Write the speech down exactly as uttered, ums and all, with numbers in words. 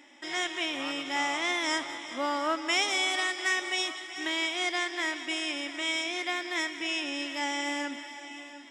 नबी है वो मेरा नबी, मेरा नबी, मेरा नबी है।